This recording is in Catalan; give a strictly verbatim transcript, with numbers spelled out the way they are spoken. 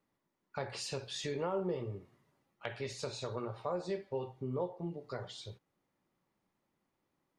Excepcionalment, aquesta segona fase pot no convocar-se.